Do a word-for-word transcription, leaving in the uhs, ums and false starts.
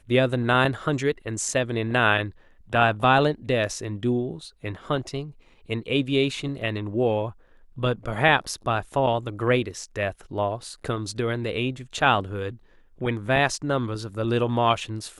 The other nine hundred seventy-nine died violent deaths in duels, in hunting, in aviation, and in war, but perhaps by far the greatest death loss comes during the age of childhood, when vast numbers of the little Martians